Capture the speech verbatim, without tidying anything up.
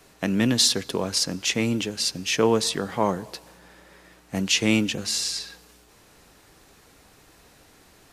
and minister to us and change us and show us your heart and change us